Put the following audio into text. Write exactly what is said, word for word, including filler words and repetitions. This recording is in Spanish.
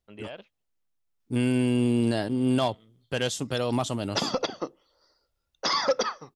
No. ¿Ondear? Mm, no, Mm, pero es pero más o menos.